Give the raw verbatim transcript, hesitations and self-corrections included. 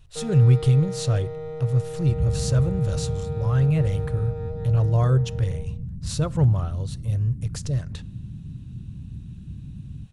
Soon we came in sight of a fleet of seven vessels lying at anchor in a large bay, several miles in extent.